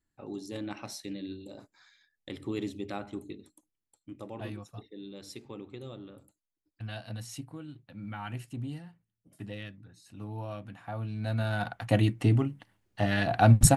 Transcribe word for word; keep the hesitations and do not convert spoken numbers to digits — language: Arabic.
او ازاي انا احسن الكويريز بتاعتي وكده. انت برضو ايوه دوست فاهم. في السيكوال وكده ولا؟ انا انا السيكوال معرفتي بيها بدايات، بس اللي هو بنحاول ان انا اكريت تيبل،